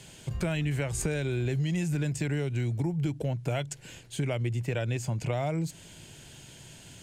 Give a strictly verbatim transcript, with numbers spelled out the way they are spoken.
Temps universel, les ministres de l'Intérieur du groupe de contact sur la Méditerranée centrale